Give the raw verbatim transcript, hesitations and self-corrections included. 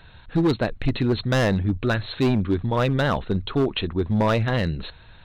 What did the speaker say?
Who was that pitiless man who blasphemed with my mouth and tortured with my hands?